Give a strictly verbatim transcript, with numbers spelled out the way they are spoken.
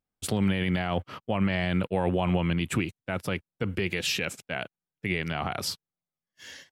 eliminating now one man or one woman each week. That's like the biggest shift that the game now has.